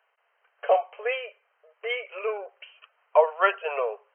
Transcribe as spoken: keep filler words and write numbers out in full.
Complete Beat Loops original.